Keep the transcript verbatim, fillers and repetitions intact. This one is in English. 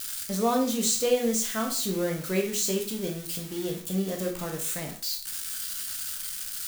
As long as you stay in this house, you are in greater safety than you can be in any other part of France.